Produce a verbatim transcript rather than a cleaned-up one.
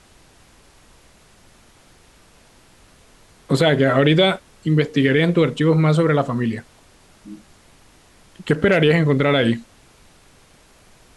O sea, que ahorita investigarías en tus archivos más sobre la familia. ¿Qué esperarías encontrar ahí?